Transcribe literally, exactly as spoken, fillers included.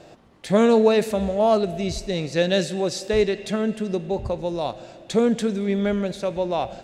Turn away from all of these things. And as was stated, turn to the book of Allah. Turn to the remembrance of Allah.